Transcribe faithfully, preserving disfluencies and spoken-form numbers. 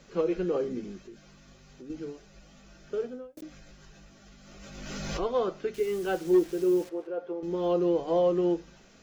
تاریخ نائی می‌نویسید. دیدین شما؟ تاریخ نائی. آقا تو که اینقدر حوصله و قدرت و مال و حال و